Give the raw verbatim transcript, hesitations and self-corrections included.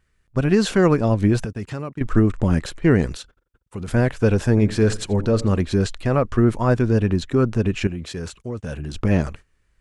But it is fairly obvious that they cannot be proved by experience, for the fact that a thing exists or does not exist cannot prove either that it is good that it should exist or that it is bad.